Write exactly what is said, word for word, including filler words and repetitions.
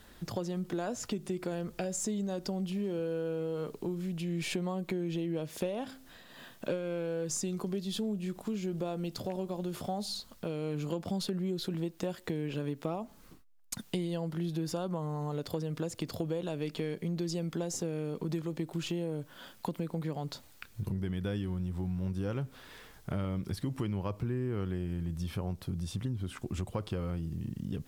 Troisième place, qui était quand même assez inattendue euh, au vu du chemin que j'ai eu à faire. Euh, c'est une compétition où du coup je bats mes trois records de France. Euh, je reprends celui au soulevé de terre que j'avais pas. Et en plus de ça, ben, la troisième place qui est trop belle avec une deuxième place euh, au développé couché euh, contre mes concurrentes. Donc des médailles au niveau mondial. Euh, est-ce que vous pouvez nous rappeler euh, les, les différentes disciplines ? Parce que je, je crois qu'il y a, il y a